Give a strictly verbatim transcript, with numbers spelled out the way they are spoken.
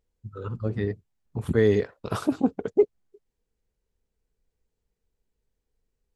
อ่าโอเคบุฟเฟ่ต์